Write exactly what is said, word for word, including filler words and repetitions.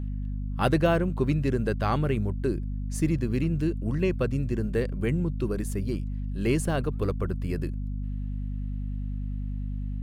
அதுகாறும் குவிந்திருந்த தாமரை மொட்டு சிறிது விரிந்து உள்ளே பதிந்திருந்த வெண்முத்து வரிசையை இலேசாகப் புலப்படுத்தியது.